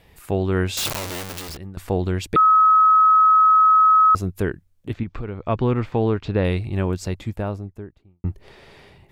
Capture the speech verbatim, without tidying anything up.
folders, all the images in the folders. If you put a uploaded folder today, you know, it would say two thousand thirteen.